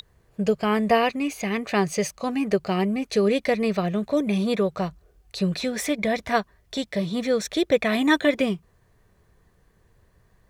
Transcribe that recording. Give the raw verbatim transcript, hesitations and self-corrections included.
दुकानदार ने San Francisco में दुकान में चोरी करने वालों को नहीं रोका क्योंकि उसे डर था कि कहीं वे उसकी पिटाई न कर दें।